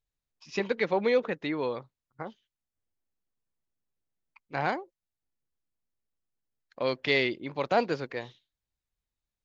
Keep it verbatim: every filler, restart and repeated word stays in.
Siento que fue muy objetivo. Ajá. Ajá. Ok, ¿importantes o qué?